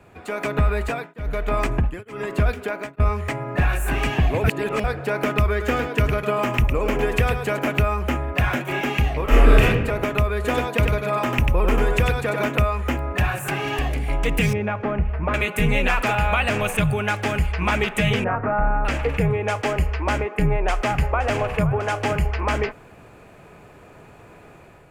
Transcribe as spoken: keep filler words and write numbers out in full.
Chakata be chak chakata, derule chak chakata. Dancing. Lo de chak chakata be chak chakata, lo de chak chakata. Dancing. Odule chakata be chak chakata, odule chak chakata. Dancing. Itingi nakon, mami tingi naka, balango seku nakon, mami tingi naka. Itingi nakon, mami tingi naka, balango seku nakon, mami.